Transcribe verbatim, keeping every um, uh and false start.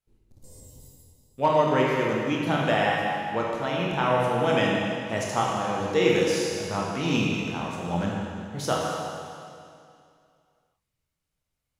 One more break here. When we come back, what playing powerful women has taught Viola Davis about being a powerful woman herself.